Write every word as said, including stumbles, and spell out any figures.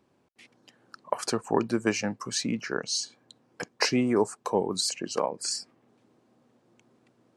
After four division procedures, a tree of codes results.